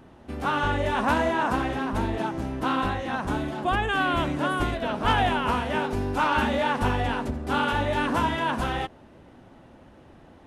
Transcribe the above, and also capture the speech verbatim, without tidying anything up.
Higher, higher, higher, higher, higher, higher. Final, higher, higher, higher, higher, higher, higher, higher, higher.